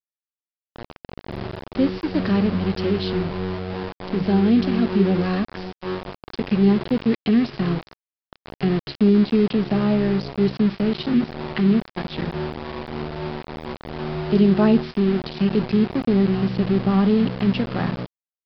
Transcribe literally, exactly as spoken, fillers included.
This is a guided meditation designed to help you relax, to connect with your inner self, and attune to your desires, your sensations, and your pleasure. It invites you to take a deep awareness of your body and your breath,